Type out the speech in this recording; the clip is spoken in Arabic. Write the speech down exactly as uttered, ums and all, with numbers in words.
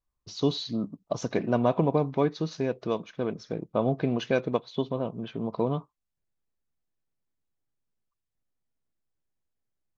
الصوص اصلا لما اكل مكرونه بوايت صوص هي بتبقى مشكله بالنسبه لي، فممكن المشكله تبقى في الصوص مثلا مش في المكرونه.